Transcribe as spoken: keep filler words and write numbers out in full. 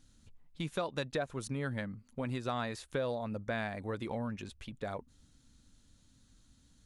He felt that death was near him when his eyes fell on the bag where the oranges peeped out.